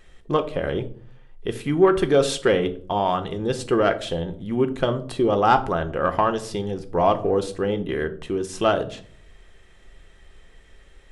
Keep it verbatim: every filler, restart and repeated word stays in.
Look, Harry, if you were to go straight on in this direction, you would come to a Laplander harnessing his broad-horsed reindeer to his sledge.